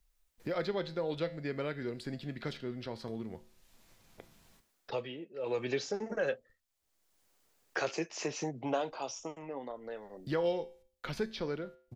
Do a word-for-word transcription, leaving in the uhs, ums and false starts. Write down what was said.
Ya acaba cidden olacak mı diye merak ediyorum. Seninkini birkaç gün ödünç alsam olur mu? Tabii alabilirsin de kaset sesinden kastın ne, onu anlayamadım. Ya o kaset çaları